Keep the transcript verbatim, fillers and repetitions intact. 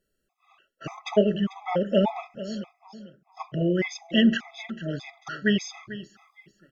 I told you about all of this. The boy's interest was increasing.